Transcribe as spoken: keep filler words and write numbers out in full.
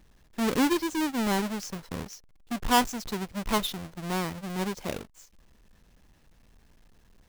From the egotism of the man who suffers, he passes to the compassion of the man who meditates.